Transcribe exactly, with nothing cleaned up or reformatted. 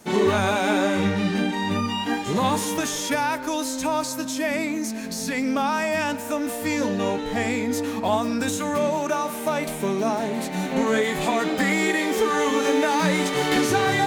Lost the shackles, toss the chains, sing my anthem, feel no pains. On this road I'll fight for light, brave heart beating through the night, 'cause I